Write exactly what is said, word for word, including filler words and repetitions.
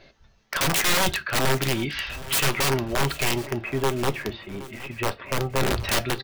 Contrary to common belief, children won't gain computer literacy if you just hand them a tablet